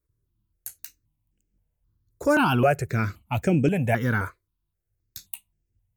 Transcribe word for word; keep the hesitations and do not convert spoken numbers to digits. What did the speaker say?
Koren alwataka a kan bulon da'ira.